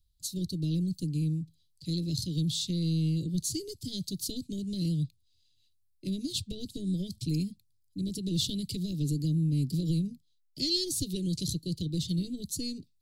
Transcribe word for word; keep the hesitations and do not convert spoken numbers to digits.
צוות או בעלי מותגים כאלה ואחרים שרוצים את התוצאות מאוד מהר. הן ממש באות ואומרות לי, אני אומרת זה בלשון נקבה, אבל זה גם גברים, אין להם סבלנות לחכות הרבה שנים, הם רוצים